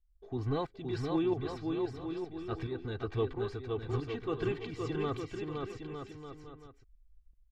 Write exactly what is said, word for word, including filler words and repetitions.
Узнал в тебе свой опыт, свой опыт. Ответ на этот вопрос, этот вопрос звучит в отрывке семнадцать семнадцать семнадцать.